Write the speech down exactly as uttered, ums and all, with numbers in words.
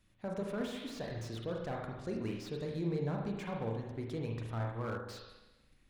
Have the first few sentences worked out completely so that you may not be troubled in the beginning to find words.